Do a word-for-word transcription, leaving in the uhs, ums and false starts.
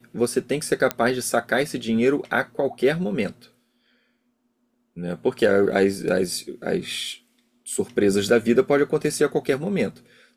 você tem que ser capaz de sacar esse dinheiro a qualquer momento, né? Porque as, as, as surpresas da vida podem acontecer a qualquer momento.